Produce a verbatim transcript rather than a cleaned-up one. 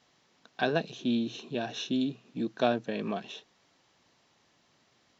I like Hiyashi Chuka very much